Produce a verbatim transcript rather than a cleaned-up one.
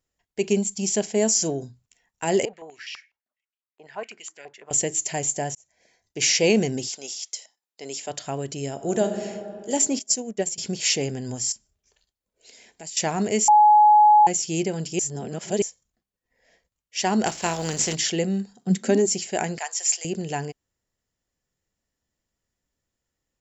beginnt dieser Vers so: Al-Ebush. In heutiges Deutsch übersetzt heißt das: Beschäme mich nicht, denn ich vertraue dir. Oder lass nicht zu, dass ich mich schämen muss. Was Scham ist, weiß jede und jeder nur für dich. Schamerfahrungen sind schlimm und können sich für ein ganzes Leben lang